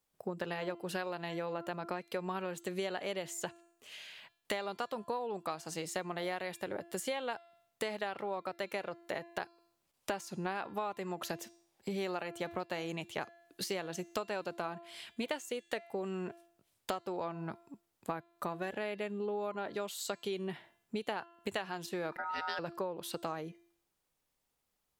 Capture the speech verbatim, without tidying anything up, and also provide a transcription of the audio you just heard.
kuuntelee joku sellainen, jolla tämä kaikki on mahdollisesti vielä edessä. Teillä on Tatun koulun kanssa siis semmoinen järjestely, että siellä tehdään ruoka, te kerrotte, että tässä on nämä vaatimukset, hiilarit ja proteiinit ja siellä sitten toteutetaan. Mitäs sitten, kun Tatu on vaikka kavereiden luona jossakin, mitä, mitä hän syö koulussa tai?